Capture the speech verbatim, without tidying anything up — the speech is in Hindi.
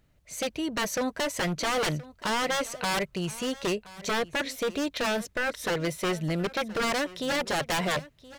सिटी बसों का संचालन R S R T C के Jaipur city transport services limited द्वारा किया जाता है।